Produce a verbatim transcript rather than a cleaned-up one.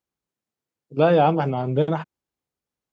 لا يا عم، احنا عندنا